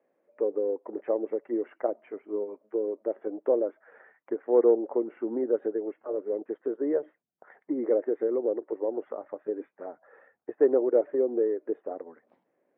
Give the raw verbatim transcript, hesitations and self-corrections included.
todo, como chamamos aquí, os cachos do, do, das centolas que foron consumidas e degustadas durante estes días, e gracias a elo, bueno, pues vamos a facer esta, esta inauguración de, desta árbore.